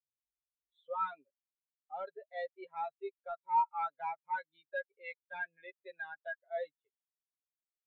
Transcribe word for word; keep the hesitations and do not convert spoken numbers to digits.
स्वांग अर्ध-ऐतिहासिक कथा आ गाथा गीतक एकटा नृत्य नाटक अछि।